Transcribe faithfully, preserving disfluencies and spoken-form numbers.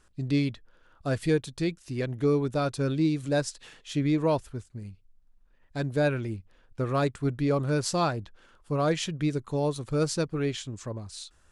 Indeed, I fear to take thee and go without her leave, lest she be wroth with me. And verily, the right would be on her side, for I should be the cause of her separation from us.